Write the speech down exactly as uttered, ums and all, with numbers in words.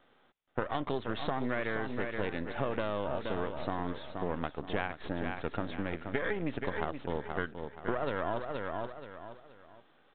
Her uncles were songwriters. They played in Toto, also wrote songs for Michael Jackson. So it comes from a very musical household. Her brother also